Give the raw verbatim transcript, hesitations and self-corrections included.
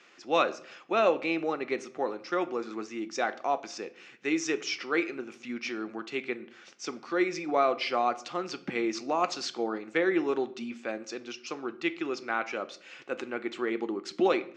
was. Well, game one against the Portland Trail Blazers was the exact opposite. They zipped straight into the future and were taking some crazy wild shots, tons of pace, lots of scoring, very little defense, and just some ridiculous matchups that the Nuggets were able to exploit.